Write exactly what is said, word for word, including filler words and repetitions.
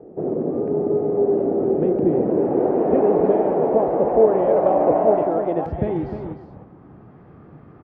Mayfield hit his man across the forty at about the forty in his face.